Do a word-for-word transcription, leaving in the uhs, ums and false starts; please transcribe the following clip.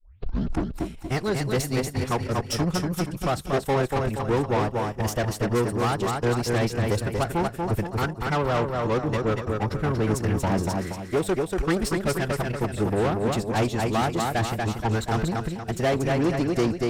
Antler invested in the help of two hundred fifty plus portfolio companies worldwide and established the world's largest early-stage investment platform with an unparalleled global network of entrepreneurial leaders and advisors. He also previously co-founded a company called Zalora, which is Asia's largest fashion e-commerce company, and today we're going to really dig deep